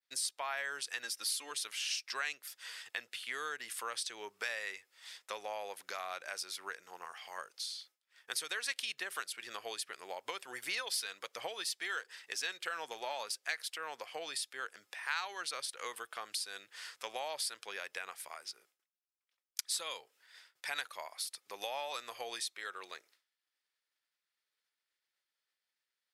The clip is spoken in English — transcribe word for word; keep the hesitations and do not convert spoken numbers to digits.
inspires and is the source of strength and purity for us to obey the law of God as is written on our hearts. And so there's a key difference between the Holy Spirit and the law. Both reveal sin, but the Holy Spirit is internal, the law is external. The Holy Spirit empowers us to overcome sin. The law simply identifies it. So, Pentecost, the law and the Holy Spirit are linked.